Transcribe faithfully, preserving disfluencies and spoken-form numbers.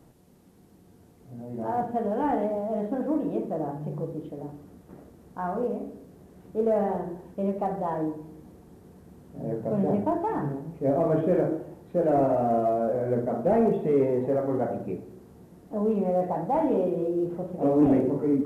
celle-là, elle est son jolie, celle-là, ces cotiches-là. Ah oui, hein. Et le, et le caddaille. Je ne connais pas ça. Ah, mais c'est, la, c'est la, le caddaille, c'est, c'est la colle à piquer. Oui, mais le caddaille, il faut se ah, oui, mais il faut qu'il